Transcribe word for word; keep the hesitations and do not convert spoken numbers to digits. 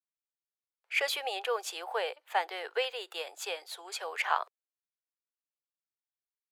社区民众集会反对威力点建足球场。